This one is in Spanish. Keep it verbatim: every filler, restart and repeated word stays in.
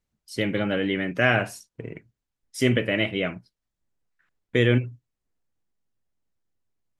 Siempre cuando lo alimentás, eh, siempre tenés, digamos. Pero